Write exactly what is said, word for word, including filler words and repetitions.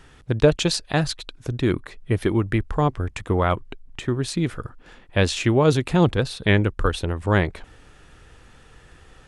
The Duchess asked the Duke if it would be proper to go out to receive her, as she was a countess and a person of rank.